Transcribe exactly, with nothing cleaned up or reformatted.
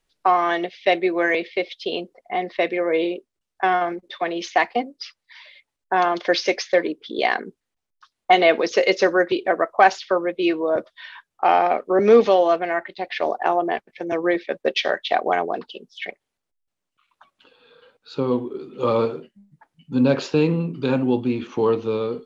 on February fifteenth and February um, twenty-second um, for six thirty p m And it was it's a review a request for review of uh, removal of an architectural element from the roof of the church at one oh one King Street. So uh, the next thing then will be for the